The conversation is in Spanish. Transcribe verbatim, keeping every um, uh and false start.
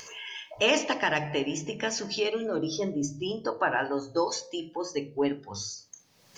Esta característica sugiere un origen distinto para los dos tipos de cuerpos.